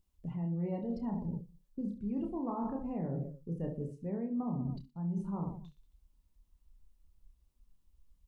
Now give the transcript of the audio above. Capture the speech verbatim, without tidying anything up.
the Henrietta Temple, whose beautiful lock of hair was at this very moment on his heart.